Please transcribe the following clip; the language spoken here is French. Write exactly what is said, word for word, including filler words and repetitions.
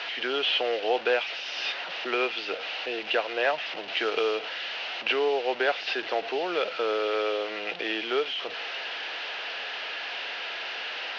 Q deux sont Roberts, Loves et Gardner. Donc euh, Joe Roberts est en pôle euh, et Loves